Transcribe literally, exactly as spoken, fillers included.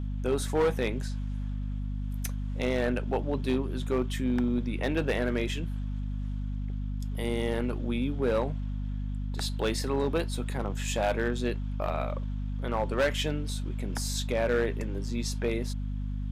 those four things, and what we'll do is go to the end of the animation, and we will displace it a little bit so it kind of shatters it uh, in all directions. We can scatter it in the Z space.